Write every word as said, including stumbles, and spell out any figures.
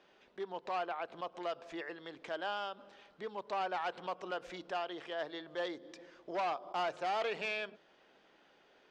بمطالعة مطلب في علم الكلام، بمطالعة مطلب في تاريخ أهل البيت وآثارهم.